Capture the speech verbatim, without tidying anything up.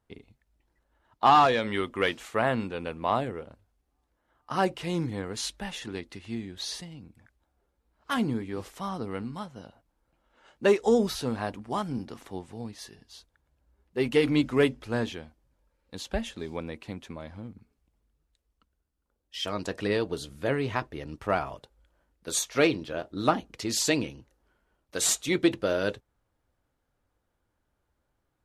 I am your great friend and admirer. I came here especially to hear you sing. I knew your father and mother. They also had wonderful voices. They gave me great pleasure, especially when they came to my home." Chanticleer was very happy and proud. The stranger liked his singing. The stupid bird